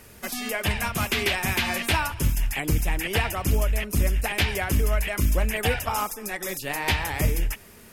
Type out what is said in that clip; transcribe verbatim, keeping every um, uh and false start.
She a win nobody else. Anytime me a go pour them, same time me a do them. When me rip off the negligee.